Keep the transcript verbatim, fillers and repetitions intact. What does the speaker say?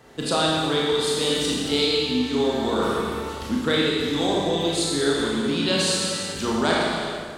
The time we're able to spend today in your word. We pray that your Holy Spirit would lead us, direct